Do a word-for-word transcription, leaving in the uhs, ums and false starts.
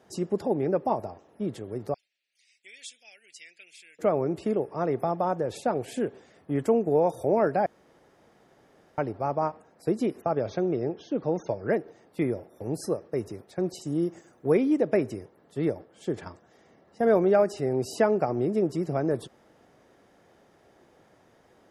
其不透明的报道一直未断。纽约时报日前更是撰文披露，阿里巴巴的上市与中国红二代。阿里巴巴随即发表声明，矢口否认具有红色背景，称其唯一的背景只有市场。下面我们邀请香港明镜集团的